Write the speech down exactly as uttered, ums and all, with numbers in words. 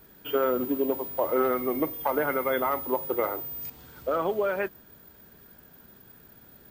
نزيدوا ننص عليها للرأي العام في الوقت الراهن. هو هذا